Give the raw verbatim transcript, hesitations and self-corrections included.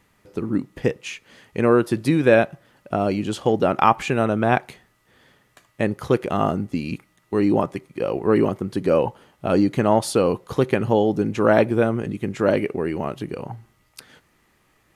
the root pitch. In order to do that, uh, you just hold down Option on a Mac and click on the where you want the uh, where you want them to go. Uh, you can also click and hold and drag them, and you can drag it where you want it to go.